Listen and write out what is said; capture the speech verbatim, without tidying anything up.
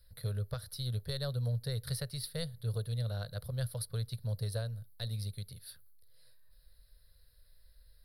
que le parti, le P L R de Montet est très satisfait de retenir la, la première force politique montésane à l'exécutif.